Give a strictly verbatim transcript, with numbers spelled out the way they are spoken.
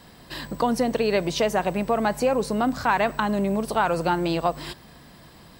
კონცენტრირების შესახებ ინფორმაცია რუსულმა მხარემ ანონიმურ წყაროსგან მიიღო.